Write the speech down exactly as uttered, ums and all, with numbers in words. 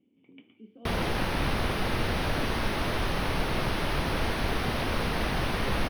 It's all